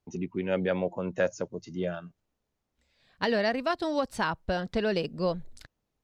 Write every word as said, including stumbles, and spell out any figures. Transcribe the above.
di cui noi abbiamo contezza quotidiana. Allora, è arrivato un WhatsApp, te lo leggo.